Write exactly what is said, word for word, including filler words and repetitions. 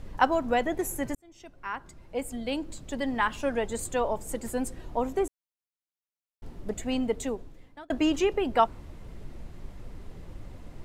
about whether the Citizenship Act is linked to the National Register of Citizens or if there's between the two. Now, the B J P government